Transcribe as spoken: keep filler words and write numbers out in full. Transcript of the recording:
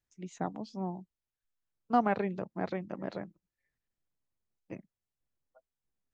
Utilizamos, no. No, me rindo, me rindo, me rindo. Sí.